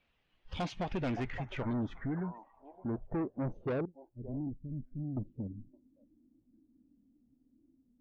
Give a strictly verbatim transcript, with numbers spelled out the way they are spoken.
Transporté dans les écritures minuscules, le T anciel a donné une forme exponentielle.